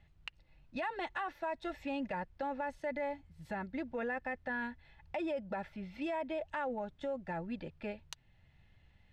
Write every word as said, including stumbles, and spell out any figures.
Yame afa tso fie gatɔ va se ɖe zã blibo la katã eye gbafi vi aɖe awɔ tso ga wuiɖeke.